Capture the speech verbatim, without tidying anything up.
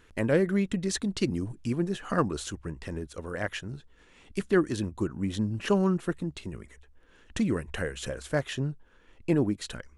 and I agree to discontinue even this harmless superintendence of our actions, if there isn't good reason shown for continuing it, to your entire satisfaction, in a week's time.